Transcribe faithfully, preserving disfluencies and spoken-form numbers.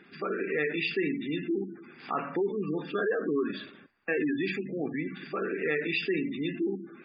é, estendido a todos os outros vereadores. É, existe um convite é, estendido